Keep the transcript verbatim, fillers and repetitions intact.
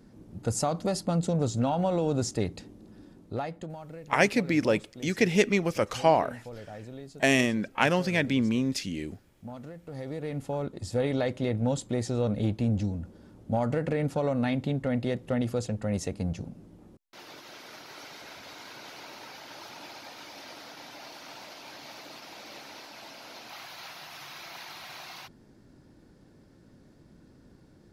The southwest monsoon was normal over the state. Light to moderate. I could be like, you could hit me with a car, and I don't think I'd be mean to you. Moderate to heavy rainfall is very likely at most places on eighteenth June. Moderate rainfall on nineteenth, twentieth, twenty-first, and twenty-second June.